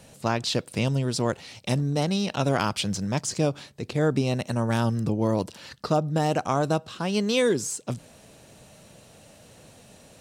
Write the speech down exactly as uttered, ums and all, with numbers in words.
flagship family resort, and many other options in Mexico, the Caribbean, and around the world. Club Med are the pioneers of